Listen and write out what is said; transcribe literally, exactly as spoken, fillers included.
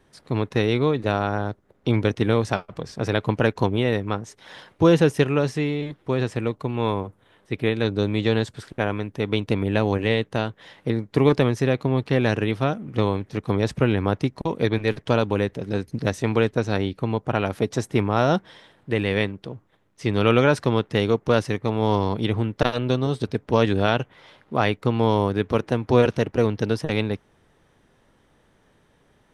Como te digo, ya invertirlo, o sea, pues hacer la compra de comida y demás. Puedes hacerlo así, puedes hacerlo como, si quieres los dos millones, pues claramente veinte mil la boleta. El truco también sería como que la rifa, lo entre comillas problemático, es vender todas las boletas, las, las cien boletas ahí como para la fecha estimada del evento. Si no lo logras, como te digo, puede hacer como ir juntándonos, yo te puedo ayudar. Ahí como de puerta en puerta, ir preguntando si alguien le